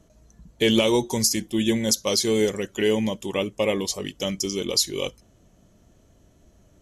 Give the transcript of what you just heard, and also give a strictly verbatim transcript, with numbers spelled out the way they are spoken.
El lago constituye un espacio de recreo natural para los habitantes de la ciudad.